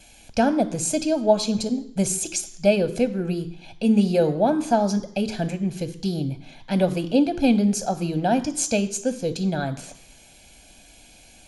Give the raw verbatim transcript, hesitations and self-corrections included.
Done at the city of Washington, the sixth day of February, in the year one thousand eight hundred fifteen, and of the independence of the United States the thirty-ninth.